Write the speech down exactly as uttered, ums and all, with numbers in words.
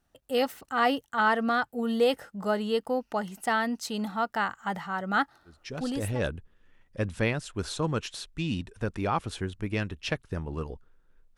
एफआइआरमा उल्लेख गरिएको पहिचान चिह्नका आधारमा पुलिसले just ahead, advanced with so much speed that the officers began to check them a little.